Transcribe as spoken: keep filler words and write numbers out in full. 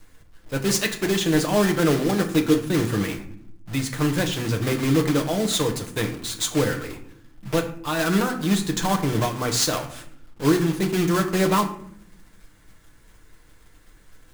that this expedition has already been a wonderfully good thing for me. These confessions have made me look into all sorts of things squarely, but I am not used to talking about myself, or even thinking directly about